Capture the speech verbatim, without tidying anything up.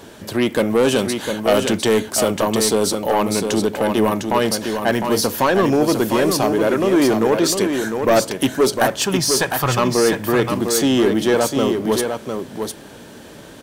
three conversions, three conversions uh, to take Saint uh, Thomas's on Thomas's to the twenty-one on points, the twenty-one and it was the final move of the game, Sabir. I don't know if you noticed it, but it was actually set for a number eight break. You could see Vijay Ratna was